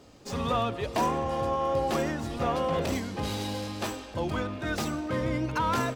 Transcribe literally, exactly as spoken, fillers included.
Love you, always love you. With this ring I